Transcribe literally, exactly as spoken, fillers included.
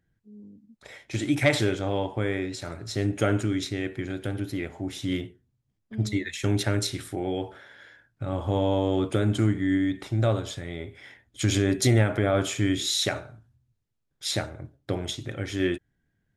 嗯就是一开始的时候会想先专注一些，比如说专注自己的呼吸，自己的嗯胸腔起伏，然后专注于听到的声音，就是尽量不要去想想东西的，而是